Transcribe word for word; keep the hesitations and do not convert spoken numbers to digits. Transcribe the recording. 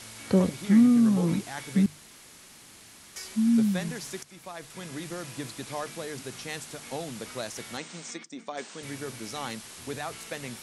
と、うん。The Fender sixty-five Twin Reverb gives guitar players the chance to own the classic nineteen sixty-five Twin Reverb design without spending